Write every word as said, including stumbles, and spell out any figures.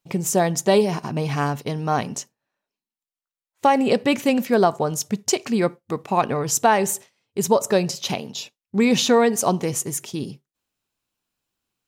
concerns they may have in mind. Finally, a big thing for your loved ones, particularly your, your partner or spouse, is what's going to change. Reassurance on this is key.